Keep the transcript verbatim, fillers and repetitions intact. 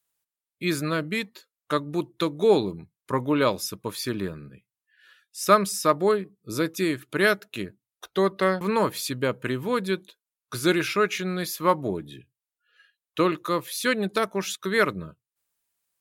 И Знобит как будто голым прогулялся по вселенной. Сам с собой, затеяв прятки, кто-то вновь себя приводит к зарешоченной свободе. Только все не так уж скверно.